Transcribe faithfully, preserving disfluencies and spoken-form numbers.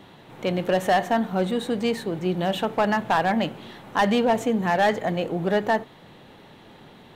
तेने प्रशासन हजू सुधी शोधी न शकवाना कारणे आदिवासी नाराज अने उग्रता